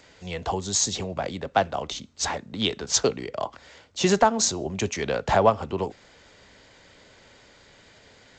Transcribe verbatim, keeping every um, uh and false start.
年投资四千五百亿的半导体产业的策略哦。其实当时我们就觉得台湾很多的